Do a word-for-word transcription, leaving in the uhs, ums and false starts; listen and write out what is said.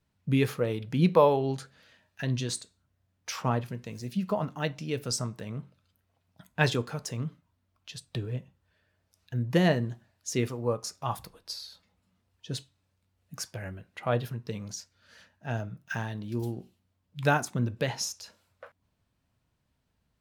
be afraid, be bold, and just try different things. If you've got an idea for something as you're cutting, just do it and then see if it works afterwards. Just experiment, try different things, um, and you'll that's when the best